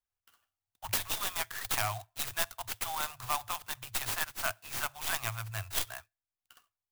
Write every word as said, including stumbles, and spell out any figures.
Uczyniłem jak chciał i wnet odczułem gwałtowne bicie serca i zaburzenia wewnętrzne.